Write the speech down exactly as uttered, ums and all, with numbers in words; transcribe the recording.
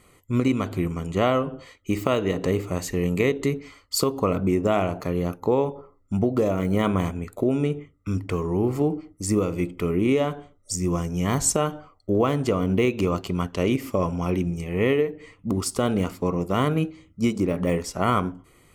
Mlima Kilimanjaro, hifadhi ya taifa ya Serengeti, soko la bidhaa la Kariakoo, mbuga ya wanyama ya Mikumi, mto Ruvu, ziwa Victoria, ziwa Nyasa, uwanja wa ndege wa kimataifa wa Mwalimu Nyerere, bustani ya Forodhani, jiji la Dar es Salaam